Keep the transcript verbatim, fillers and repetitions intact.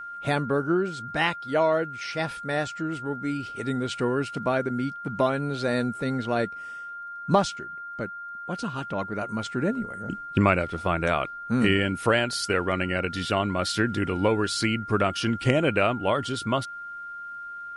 Hamburgers, backyard chef masters will be hitting the stores to buy the meat, the buns, and things like mustard. But what's a hot dog without mustard anyway, right? You might have to find out. Hmm. In France, they're running out of Dijon mustard due to lower seed production. Canada, largest mustard.